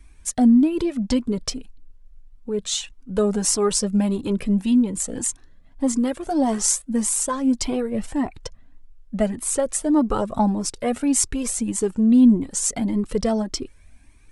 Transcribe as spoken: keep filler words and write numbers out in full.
a native dignity, which, though the source of many inconveniences, has nevertheless the salutary effect that it sets them above almost every species of meanness and infidelity.